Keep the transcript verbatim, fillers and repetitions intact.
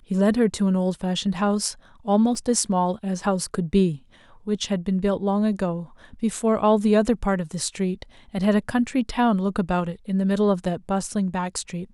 He led her to an old-fashioned house, almost as small as house could be, which had been built long ago, before all the other part of the street, and had a country town look about it in the middle of that bustling back street.